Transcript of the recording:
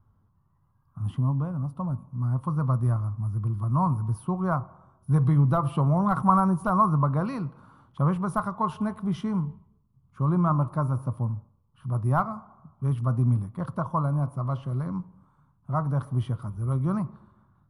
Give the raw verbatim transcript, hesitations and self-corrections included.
אנשים היו בהלם, מה זאת אומרת? מה, איפה זה ואדי ערה? מה, זה בלבנון? זה בסוריה? זה ביהודה ושומרון, רחמנא ליצלן? לא, זה בגליל. עכשיו, יש בסך הכל שני כבישים שעולים מהמרכז לצפון. יש ואדי ערה ויש ואדי מילק. איך אתה יכול להניע צבא שלם רק דרך כביש אחד? זה לא הגיוני.